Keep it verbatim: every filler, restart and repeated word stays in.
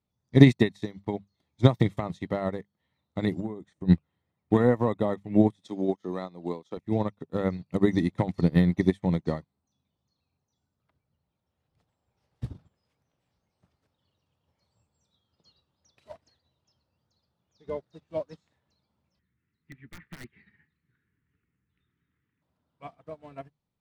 It is dead simple. There's nothing fancy about it, and it works from wherever I go, from water to water around the world. So if you want a, um, a rig that you're confident in, give this one a go. Big old fish like this gives you backache, but I don't mind having